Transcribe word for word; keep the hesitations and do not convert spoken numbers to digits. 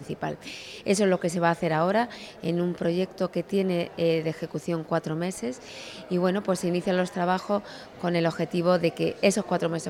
municipal. Eso es lo que se va a hacer ahora en un proyecto que tiene eh, de ejecución cuatro meses y bueno, pues se inician los trabajos con el objetivo de que esos cuatro meses